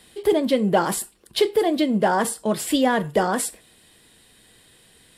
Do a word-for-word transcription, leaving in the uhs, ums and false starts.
Chittaranjan Das. Chittaranjan Das or C R Das